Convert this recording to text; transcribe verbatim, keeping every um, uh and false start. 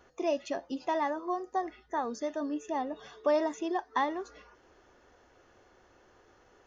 estrecho instalado junto al cauce domiciano por el asilo a los